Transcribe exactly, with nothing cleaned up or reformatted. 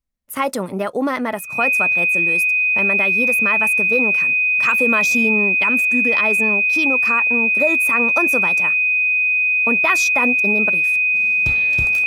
Zeitung, in der Oma immer das Kreuzworträtsel löst, weil man da jedes Mal was gewinnen kann. Kaffeemaschinen, Dampfbügeleisen, Kinokarten, Grillzangen und so weiter. Und das stand in dem Brief.